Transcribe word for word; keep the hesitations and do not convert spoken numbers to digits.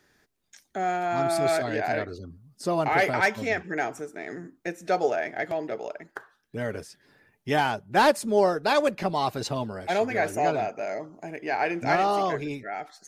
Uh, I'm so sorry yeah, I forgot his name. So unprofessional. I, I can't pronounce his name. It's double A. I call him double A. There it is. Yeah, that's more. That would come off as Homer. I don't think I saw gotta, that though. I, yeah, I didn't. No, I didn't see he, draft.